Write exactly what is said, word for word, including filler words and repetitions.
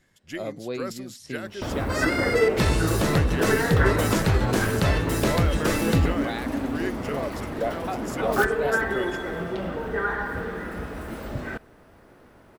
Jeans, of ways dresses, you've seen jackets, create jobs in towns and cities across the country.